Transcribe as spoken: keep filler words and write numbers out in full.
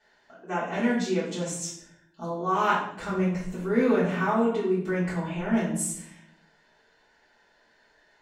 that energy of just a lot coming through, and how do we bring coherence